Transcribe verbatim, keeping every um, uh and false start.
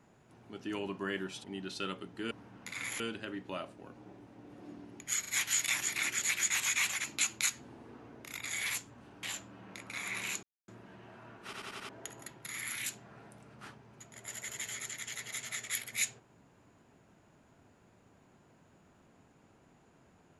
With the old abraders, you need to set up a good, good heavy platform.